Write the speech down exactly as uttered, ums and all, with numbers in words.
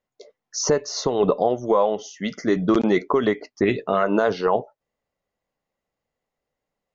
Cette sonde envoie ensuite les données collectées à un agent